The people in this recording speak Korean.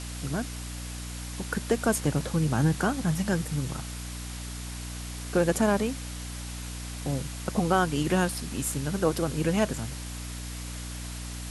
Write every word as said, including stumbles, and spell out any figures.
하지만 뭐 그때까지 내가 돈이 많을까? 라는 생각이 드는 거야. 그러니까 차라리 어, 건강하게 일을 할 수 있으면 근데 어쨌거나 일을 해야 되잖아.